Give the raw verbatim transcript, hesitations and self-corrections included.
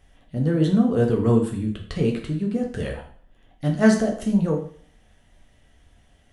and there is no other road for you to take till you get there. And as that thing you're